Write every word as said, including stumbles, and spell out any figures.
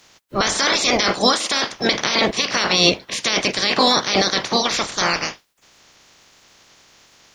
„Was soll ich in der Großstadt mit einem Pkw?“, stellte Gregor eine rhetorische Frage.